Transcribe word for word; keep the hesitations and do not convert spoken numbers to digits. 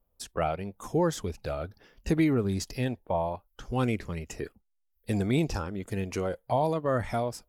Sprouting course with Doug to be released in fall twenty twenty-two. In the meantime, you can enjoy all of our health,